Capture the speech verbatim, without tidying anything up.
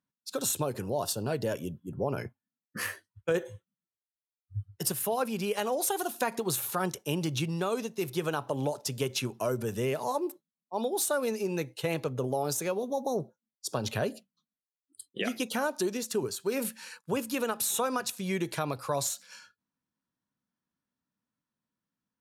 He's got a smoking wife, so no doubt you'd, you'd want to. But it's a five-year deal. And also for the fact that it was front-ended, you know that they've given up a lot to get you over there. I'm I'm also in, in the camp of the Lions to go, well, well, well, sponge cake. Yeah. You, you can't do this to us. We've we've given up so much for you to come across.